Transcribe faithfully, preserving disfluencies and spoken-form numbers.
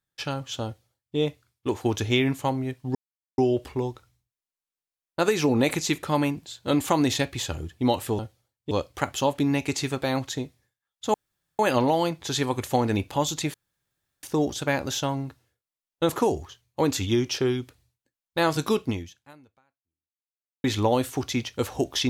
show. So, yeah, look forward to hearing from you. Raw plug. Now, these are all negative comments, and from this episode, you might feel that perhaps I've been negative about it. So I went online to see if I could find any positive thoughts about the song. And of course, I went to YouTube. Now, the good news and the bad news is live footage of Hooks in